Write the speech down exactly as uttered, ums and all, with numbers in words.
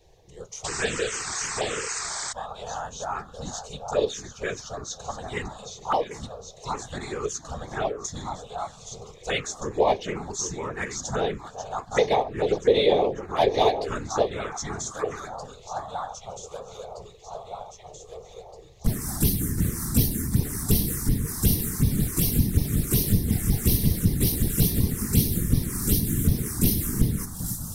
your tremendous space. And uh, please keep those suggestions coming in. I'll keep these videos coming out to you. Thanks for watching. We'll see you next time. I got another video. I got tons of answers for you.